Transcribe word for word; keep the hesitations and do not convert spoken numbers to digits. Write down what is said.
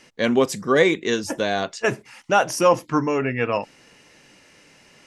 And what's great is that not self-promoting at all.